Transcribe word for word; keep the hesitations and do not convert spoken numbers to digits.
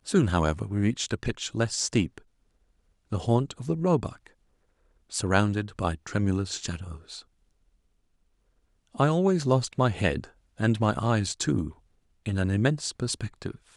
Soon, however, we reached a pitch less steep, the haunt of the roebuck, surrounded by tremulous shadows. I always lost my head, and my eyes too, in an immense perspective.